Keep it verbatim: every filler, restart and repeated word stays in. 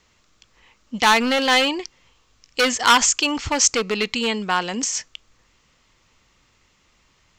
Diagonal line is asking for stability and balance.